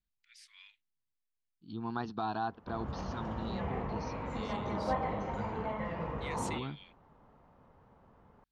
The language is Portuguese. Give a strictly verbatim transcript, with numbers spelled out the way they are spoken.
E uma mais barata pra opção, né? Desse, desse preço todo. E assim, Boa.